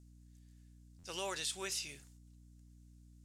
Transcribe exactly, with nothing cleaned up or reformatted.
The Lord is with you.